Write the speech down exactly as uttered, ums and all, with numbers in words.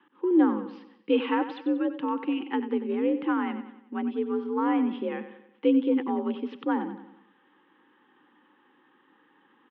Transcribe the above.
Who knows, perhaps we were talking at the very time when he was lying here, thinking over his plan.